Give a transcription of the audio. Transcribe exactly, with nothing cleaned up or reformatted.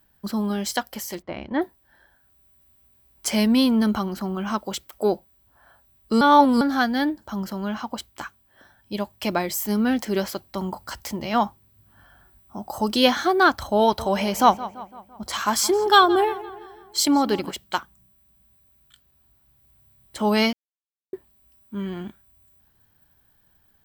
방송을 시작했을 때에는 재미있는 방송을 하고 싶고 응원하는 방송을 하고 싶다. 이렇게 말씀을 드렸었던 것 같은데요. 어, 거기에 하나 더 더해서 어, 자신감을 심어드리고 싶다. 저의 음,